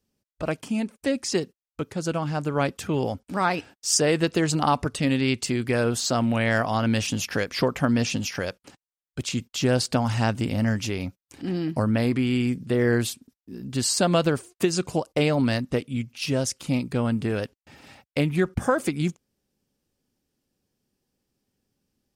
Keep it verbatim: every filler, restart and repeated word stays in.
but I can't fix it because I don't have the right tool. Right. Say that there's an opportunity to go somewhere on a missions trip, short-term missions trip, but you just don't have the energy. Mm. Or maybe there's just some other physical ailment that you just can't go and do it. And you're perfect. You've